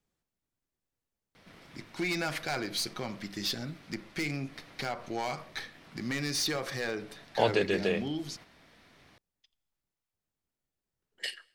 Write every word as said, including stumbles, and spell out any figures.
The Queen of Calypso competition, the Pink Cap Walk, the Ministry of Health, oh, Caribbean Moves.